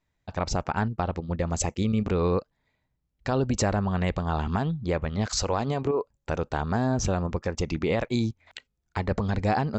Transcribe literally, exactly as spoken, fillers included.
Akrab sapaan para pemuda masa kini, bro. Kalau bicara mengenai pengalaman, ya banyak keseruannya, bro. Terutama selama bekerja di B R I. Ada penghargaan